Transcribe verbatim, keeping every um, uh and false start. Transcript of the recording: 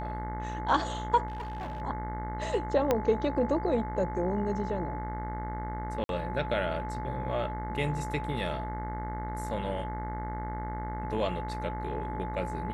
あ、じゃあもう結局どこ行ったって同じじゃない。そうだね。だから自分は現実的にはそのドアの近くを動かずに